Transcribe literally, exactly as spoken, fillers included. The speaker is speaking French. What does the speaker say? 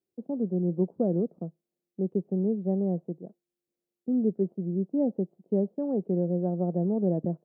l'impression de donner beaucoup à l'autre, mais que ce n'est jamais assez bien. Une des possibilités à cette situation est que le réservoir d'amour de la personne